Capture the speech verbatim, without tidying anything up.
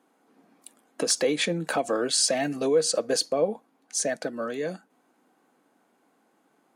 The station covers San Luis Obispo, Santa Maria,